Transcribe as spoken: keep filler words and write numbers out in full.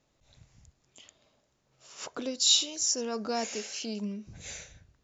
включи суррогаты фильм